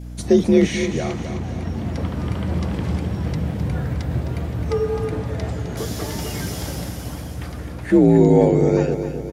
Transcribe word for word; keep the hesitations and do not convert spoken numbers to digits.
Technisch, ja. Für